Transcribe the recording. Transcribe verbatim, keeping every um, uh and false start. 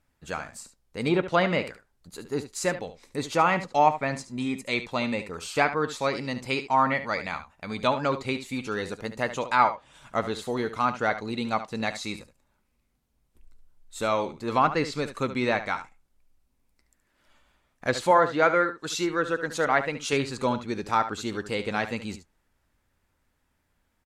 the Giants. They need a playmaker. It's, it's simple. This Giants offense needs a playmaker. Shepard, Slayton, and Tate aren't it right now. And we don't know Tate's future as a potential out of his four-year contract leading up to next season. So Devontae Smith could be that guy. As far as the other receivers are concerned, I think Chase is going to be the top receiver taken. I think he's